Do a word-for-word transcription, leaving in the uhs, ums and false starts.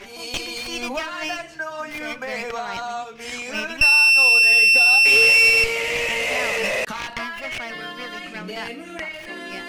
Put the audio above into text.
いやの夢は見るなのでかい眠れる